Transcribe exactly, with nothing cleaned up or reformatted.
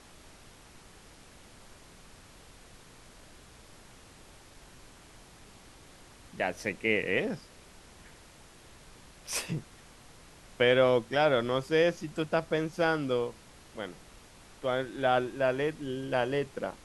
Ya sé qué es. Sí. Pero claro, no sé si tú estás pensando, bueno, tú- la, la, le- la letra